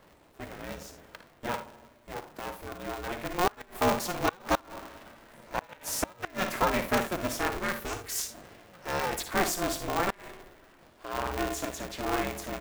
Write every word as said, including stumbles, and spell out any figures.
Because you, you definitely like it more, folks, and welcome. Uh, it's Sunday the twenty-fifth of December, folks. Uh, it's Christmas morning. Um, it's such a joy to